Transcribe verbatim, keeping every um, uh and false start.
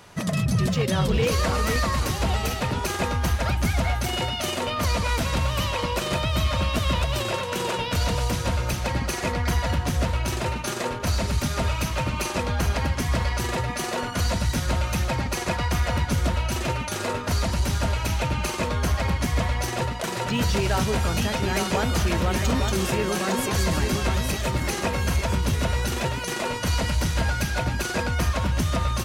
DJ Rahul DJ Rahul contact nine one three one two two zero one six five.